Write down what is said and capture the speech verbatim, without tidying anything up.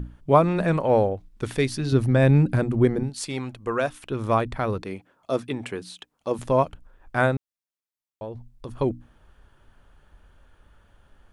One and all, the faces of men and women seemed bereft of vitality, of interest, of thought, and of hope.